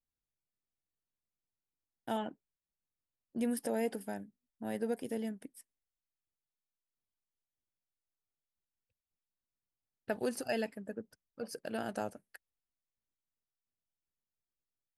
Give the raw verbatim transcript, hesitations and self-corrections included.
اه، دي مستوياته فعلا. هو يا دوبك ايطاليان بيتزا. طب قول سؤالك، انت كنت قول سؤال انا قطعتك.